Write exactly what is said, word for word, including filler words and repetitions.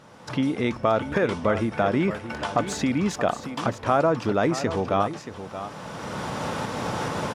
की एक बार फिर बढ़ी तारीख। अब सीरीज का अठारह जुलाई से होगा।